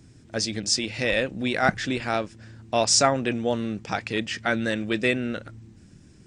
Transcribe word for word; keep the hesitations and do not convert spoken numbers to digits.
as you can see here, we actually have our sound in one package, and then within